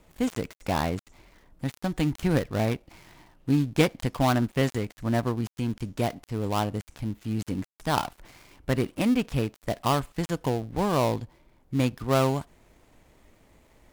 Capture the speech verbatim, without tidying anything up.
physics, guys. There's something to it, right? We get to quantum physics whenever we seem to get to a lot of this confusing stuff. But it indicates that our physical world may grow